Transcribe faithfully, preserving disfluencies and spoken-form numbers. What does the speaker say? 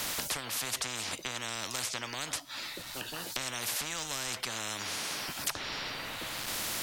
turn fifty in uh, less than a month, mm-hmm. and I feel like um,